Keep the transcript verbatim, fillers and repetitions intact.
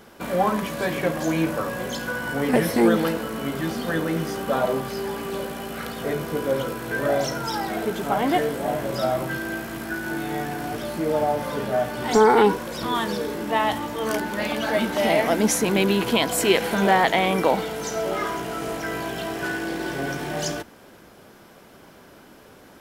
Orange Bishop Weaver. We I just really we just released those into the rest. Did you find it? See what else we got. Uh-uh. On that little branch right there. Okay, let me see. Maybe you can't see it from that angle.